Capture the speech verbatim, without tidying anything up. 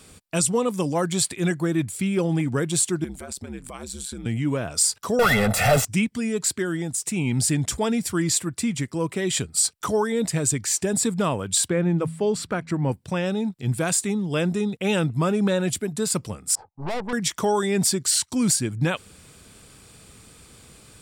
As one of the largest integrated fee-only registered investment advisors in the U S, Corient has deeply experienced teams in twenty-three strategic locations. Corient has extensive knowledge spanning the full spectrum of planning, investing, lending, and money management disciplines. Leverage Corient's exclusive network.